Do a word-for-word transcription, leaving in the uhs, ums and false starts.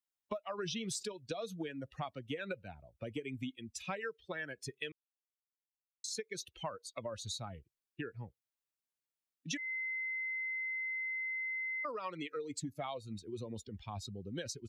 But our regime still does win the propaganda battle by getting the entire planet to implement the sickest parts of our society here at home. Did you around in the early two thousands, it was almost impossible to miss. It was